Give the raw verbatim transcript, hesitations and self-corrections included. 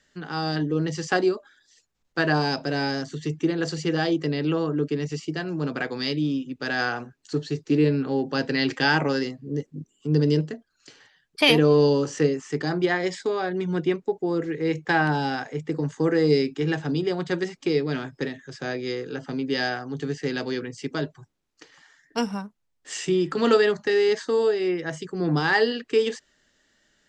a lo necesario para, para subsistir en la sociedad y tener lo, lo que necesitan, bueno, para comer y, y para subsistir en, o para tener el carro de- de- independiente. Sí, Pero se, se cambia eso al mismo tiempo por esta, este confort eh, que es la familia, muchas veces que, bueno, esperen, o sea, que la familia muchas veces es el apoyo principal, pues. ajá. Sí, ¿cómo lo ven ustedes eso? Eh, así como mal que ellos.